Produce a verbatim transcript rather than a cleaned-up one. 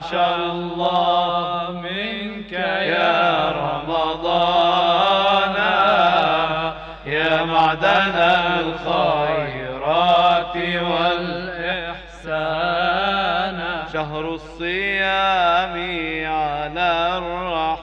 شاء الله منك يا رمضان يا معدن الخيرات والإحسان شهر الصيام على الرحمن